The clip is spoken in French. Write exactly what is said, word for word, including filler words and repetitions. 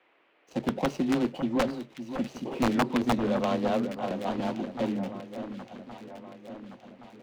Cette procédure équivaut à substituer l'opposé de la variable à la variable L.